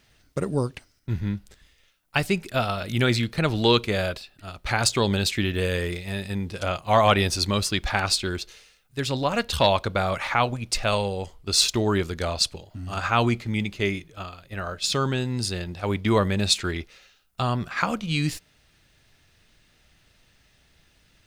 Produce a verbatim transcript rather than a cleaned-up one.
but it worked. Mm-hmm. I think, uh, you know, as you kind of look at uh, pastoral ministry today, and, and uh, our audience is mostly pastors, there's a lot of talk about how we tell the story of the gospel, mm-hmm. uh, how we communicate uh, in our sermons and how we do our ministry. Um, how do you th-